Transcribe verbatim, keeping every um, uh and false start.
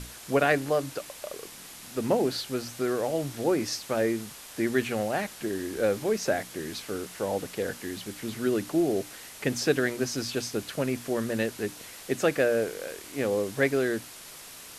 what I loved the most was they're all voiced by the original actor, uh, voice actors for, for all the characters, which was really cool, considering this is just a twenty-four minute, it, it's like a, you know, a regular